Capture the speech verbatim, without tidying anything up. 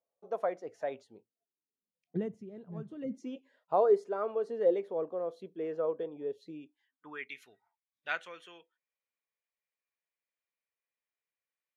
The fights excites me. Let's see, and also let's see how Islam versus Alex Volkanovski plays out in U F C two eighty-four. That's also